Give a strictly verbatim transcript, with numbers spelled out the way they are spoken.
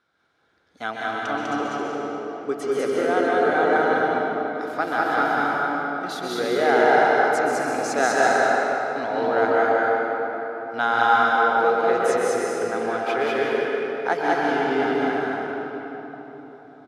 Nyankontonto, boti ye brana brana, afana afana, esuraya, tsinsa na ora. Na konkrete na mwanhwehwe ahihi.